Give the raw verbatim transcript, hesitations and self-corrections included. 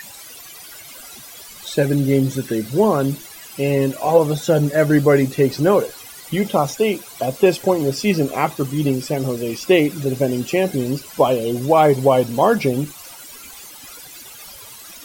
seven games that they've won, and all of a sudden everybody takes notice. Utah State, at this point in the season, after beating San Jose State, the defending champions, by a wide, wide margin,